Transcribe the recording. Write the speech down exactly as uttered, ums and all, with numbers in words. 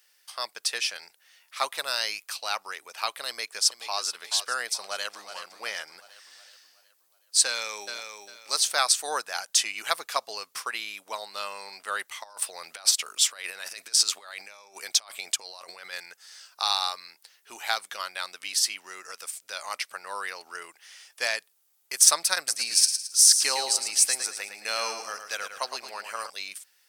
competition, how can I collaborate with? How can I make this a positive experience and let everyone win? So let's fast forward that to, you have a couple of pretty well-known, very powerful investors, right? And I think this is where I know, in talking to a lot of women um, who have gone down the V C route or the, the entrepreneurial route, that it's sometimes these skills and these things that they know or that are probably more inherently